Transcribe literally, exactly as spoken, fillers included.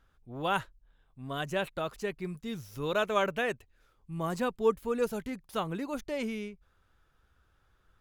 व्वा! माझ्या स्टॉक्सच्या किंमती जोरात वाढतायत! माझ्या पोर्टफोलिओसाठी चांगली गोष्ट आहे ही.